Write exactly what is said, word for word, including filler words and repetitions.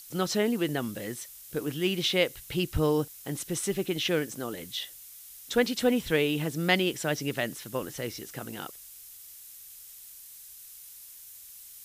not only with numbers, but with leadership, people, and specific insurance knowledge. twenty twenty-three has many exciting events for Bolton Associates coming up.